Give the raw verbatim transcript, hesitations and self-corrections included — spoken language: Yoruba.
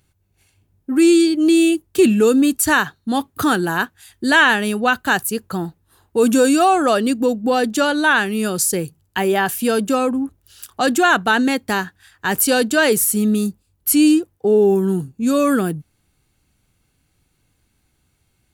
rí ní kìlómítà mọ́kànlá láàrin wákàtí kan. Òjò yóò rọ̀ ní gbogbo ọjọ́ láàrin ọ̀sẹ̀ àyàfi Ọjọ́rú, ọjọ́ Àbámẹ́ta àti ọjọ́ Ìsinmi tí oòrùn yóò ràn.